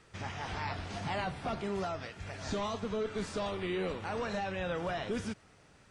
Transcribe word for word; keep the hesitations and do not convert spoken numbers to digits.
And I fucking love it. So I'll devote this song to you. I wouldn't have any other way. This is